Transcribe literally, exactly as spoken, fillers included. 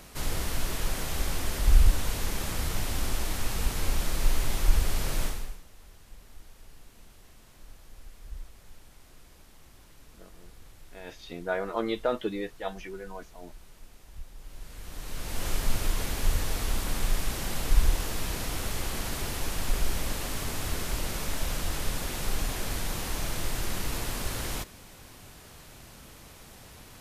Eh sì, dai, un- ogni tanto divertiamoci pure noi, stiamo-